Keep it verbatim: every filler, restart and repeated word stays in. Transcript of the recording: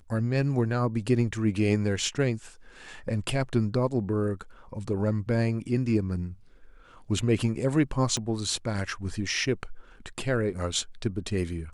Our men were now beginning to regain their strength, and Captain Doddelberg of the Rembang Indiaman was making every possible dispatch with his ship to carry us to Batavia.